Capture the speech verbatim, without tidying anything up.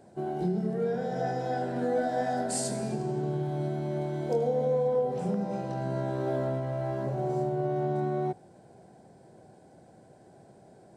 The red, red sea open.